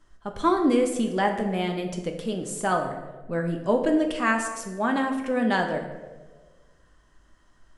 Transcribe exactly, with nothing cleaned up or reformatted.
Upon this he led the man into the king's cellar, where he opened the casks one after another.